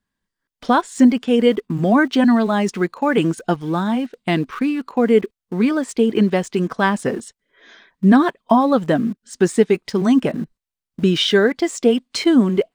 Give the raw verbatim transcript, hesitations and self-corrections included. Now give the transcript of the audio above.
Plus syndicated more generalized recordings of live and pre-recorded real estate investing classes, not all of them specific to Lincoln. Be sure to stay tuned